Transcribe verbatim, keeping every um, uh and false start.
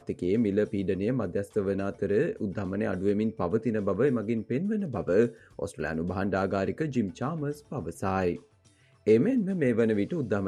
ආර්ථිකයේ මිල පීඩනය මධ්‍යස්ථ වන අතර උද්ධමනය අඩුවෙමින් පවතින බව එමගින් පෙන්වන බව ඔස්ට්‍රේලියානු භාණ්ඩාගාරික ජිම් චාමර්ස් පවසයි. එමෙන්ම මේ වන විට උද්ධමනය